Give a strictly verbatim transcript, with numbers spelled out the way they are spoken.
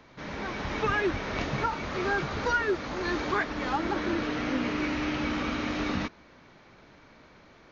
Boat! Not the boat! The boat! Yeah, I'm not going to